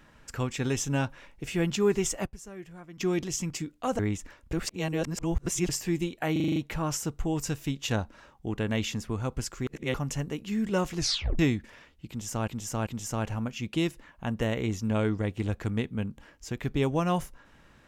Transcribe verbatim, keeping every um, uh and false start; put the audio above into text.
Culture listener, if you enjoy this episode or have enjoyed listening to others, through the Acast supporter feature. All donations will help us create the content that you love listening to. You can decide and decide and decide how much you give, and there is no regular commitment. So it could be a one-off,